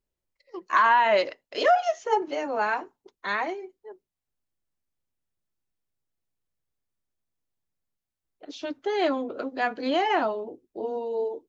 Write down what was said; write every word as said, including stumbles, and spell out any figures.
Ai, eu ia saber lá. Ai, eu chutei o, o Gabriel, o